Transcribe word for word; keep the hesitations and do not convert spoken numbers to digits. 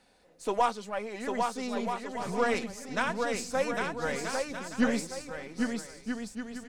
So watch this right here. You so receive right, grace, grace, not grace, just saving grace. grace. You receive grace. You receive